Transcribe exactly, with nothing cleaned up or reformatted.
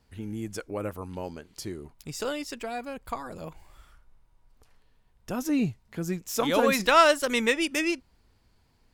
he needs at whatever moment, too. He still needs to drive a car, though. Does he? Because he sometimes... He always does. I mean, maybe maybe